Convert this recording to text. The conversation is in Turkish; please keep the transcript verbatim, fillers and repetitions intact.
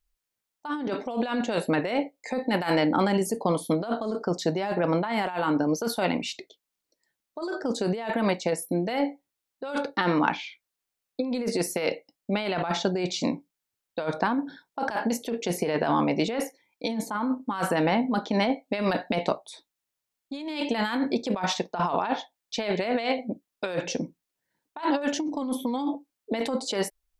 Daha önce problem çözmede kök nedenlerin analizi konusunda balık kılçığı diyagramından yararlandığımızı söylemiştik. Balık kılçığı diyagramı içerisinde dört M var. İngilizcesi M ile başladığı için dört M, fakat biz Türkçesiyle devam edeceğiz. İnsan, malzeme, makine ve metot. Yeni eklenen iki başlık daha var. Çevre ve ölçüm. Ben ölçüm konusunu metot içerisinde